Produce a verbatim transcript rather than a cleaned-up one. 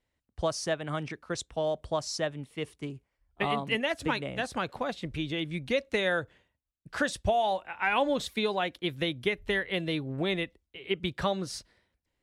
plus seven hundred. Chris Paul, plus seven fifty. Um, and, and that's my names. That's my question, P J. If you get there, Chris Paul, I almost feel like if they get there and they win it, it becomes